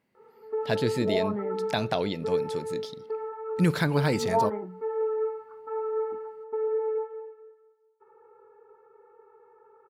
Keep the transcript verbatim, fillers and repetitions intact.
他就是连当导演都很做自己。你有看过他以前的照片？